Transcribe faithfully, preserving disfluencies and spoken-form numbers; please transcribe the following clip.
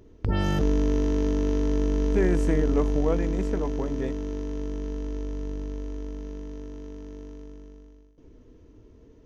Sí, sí, lo jugué al inicio, lo jugué en game.